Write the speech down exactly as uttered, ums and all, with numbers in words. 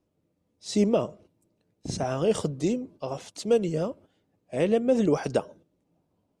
Sima tesɛa ixeddim ɣef ttmanya alamma d lwaḥda.